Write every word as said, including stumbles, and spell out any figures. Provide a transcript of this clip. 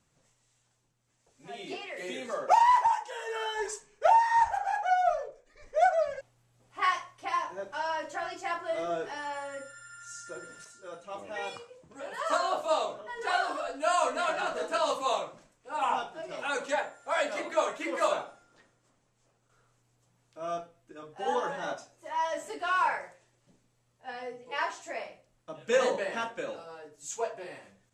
Knee. Gators. Femur. Gators! Hat, cap, uh, Charlie Chaplin, uh, uh, uh top hat. Telephone! Telephone! No, no, not the telephone! Ah, okay. Alright, keep going, keep going. Uh, a bowler uh, hat. Uh, cigar. Uh, ashtray. A bill. Hat bill. Uh, sweatband.